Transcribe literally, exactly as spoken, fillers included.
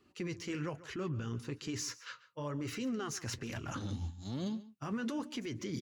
åker vi till rockklubben för Kiss Army Finland ska spela. Mm. Ja, men då åker vi dit.